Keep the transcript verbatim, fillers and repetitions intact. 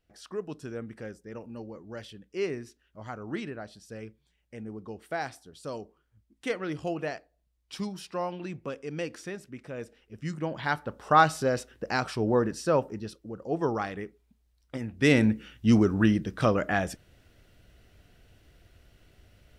scribble to them because they don't know what Russian is, or how to read it, I should say, and it would go faster. So can't really hold that too strongly, but it makes sense because if you don't have to process the actual word itself, it just would override it, and then you would read the color as